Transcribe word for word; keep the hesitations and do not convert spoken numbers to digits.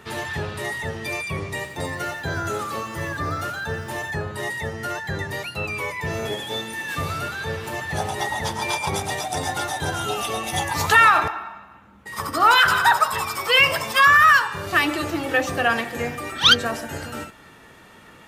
Thank you thing brush कराने के लिए, जा सकते हो।